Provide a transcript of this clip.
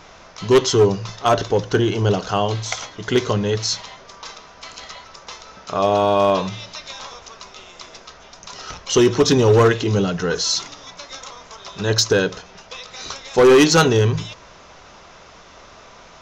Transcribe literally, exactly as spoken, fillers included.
go to add pop three email account. You click on it. Um, so you put in your work email address. Next step, for your username,